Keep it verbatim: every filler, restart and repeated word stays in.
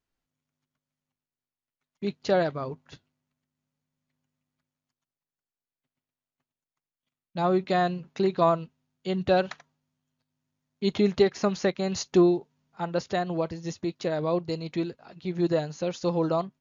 picture about. Now you can click on enter. It will take some seconds to understand what is this picture about, then it will give you the answer, so hold on.